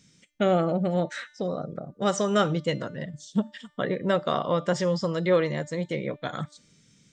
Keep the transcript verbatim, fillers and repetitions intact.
うん、そうなんだ。まあ、そんなん見てんだね。あれ、なんか、私もその料理のやつ見てみようかな。